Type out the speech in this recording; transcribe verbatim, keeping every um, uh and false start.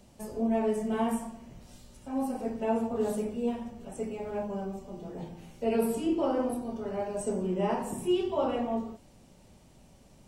Una vez más, estamos afectados por la sequía, la sequía no la podemos controlar, pero sí podemos controlar la seguridad, sí podemos